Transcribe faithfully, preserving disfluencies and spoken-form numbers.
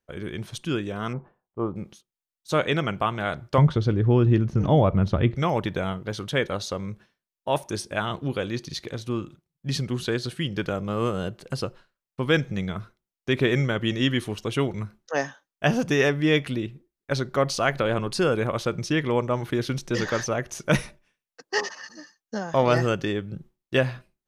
en forstyrret hjerne, så ender man bare med at donke sig selv i hovedet hele tiden over, at man så ikke når de der resultater, som oftest er urealistiske. Altså du ved, ligesom du sagde så fint det der med, at altså, forventninger, det kan ende med at blive en evig frustration. Ja. Altså det er virkelig altså, godt sagt, og jeg har noteret det og sat en cirkel rundt om, for jeg synes, det er så godt sagt. Nå, og hvad ja. hedder det? Ja,